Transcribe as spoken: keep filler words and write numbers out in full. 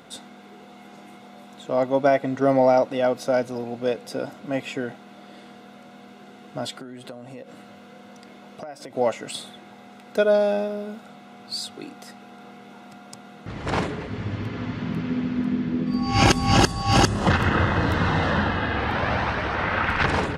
So I'll go back and Dremel out the outsides a little bit to make sure my screws don't hit plastic washers. Ta-da! Sweet.